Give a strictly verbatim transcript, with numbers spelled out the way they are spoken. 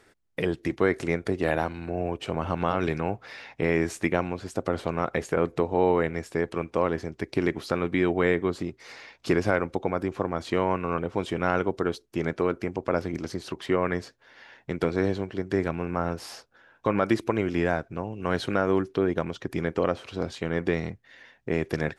el tipo de cliente ya era mucho más amable, ¿no? Es, digamos, esta persona, este adulto joven, este de pronto adolescente que le gustan los videojuegos y quiere saber un poco más de información o no le funciona algo, pero es- tiene todo el tiempo para seguir las instrucciones. Entonces es un cliente, digamos, más, con más disponibilidad, ¿no? No es un adulto, digamos, que tiene todas las frustraciones de eh, tener